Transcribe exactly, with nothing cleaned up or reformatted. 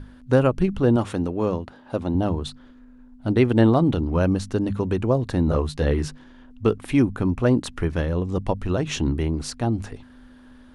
There are people enough in the world, heaven knows, and even in London, where Mister Nickleby dwelt in those days, but few complaints prevail of the population being scanty.